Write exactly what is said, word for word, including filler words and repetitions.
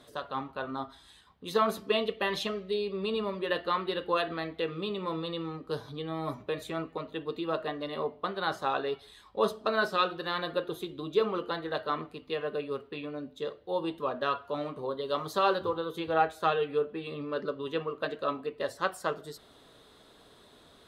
सा काम करना। जिस तरह स्पेन पेंशन की मिनीमम जो काम की रिक्वायरमेंट है मिनीमम मिनीमम जिन्होंने पेंशन कॉन्ट्रीब्यूटिवा कहते हैं वो पंद्रह साल है। उस पंद्रह साल के दौरान अगर तुम दूजे मुल्कों जो काम किया होगा यूरोपीय यूनियन च वो भी तुहाडा काउंट हो जाएगा। मिसाल के तौर पर तुम अगर अठ साल यूरोपीय मतलब दूजे मुल्कों काम किया, सत्त साल